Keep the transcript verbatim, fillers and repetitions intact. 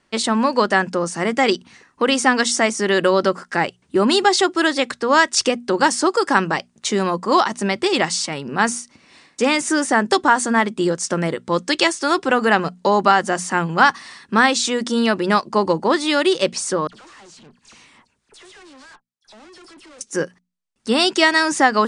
ーションもご担当されたり、堀井さんが主催する朗読会、読み場所プロジェクトはチケットが即完売、注目を集めていらっしゃいます。ジェーン・スーさんとパーソナリティを務めるポッドキャストのプログラム、オーバーザサンは、毎週金曜日の午後ごじよりエピソード。現役アナウンサーが